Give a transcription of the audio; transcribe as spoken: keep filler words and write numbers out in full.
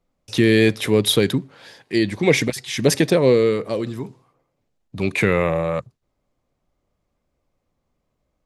basket, tu vois, tout ça et tout. Et du coup, moi, je suis, bas- je suis basketteur euh, à haut niveau. Donc, euh,